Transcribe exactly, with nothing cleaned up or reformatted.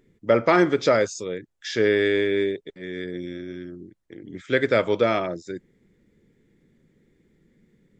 ב-אלפיים תשע עשרה, כשמפלגת העבודה, זה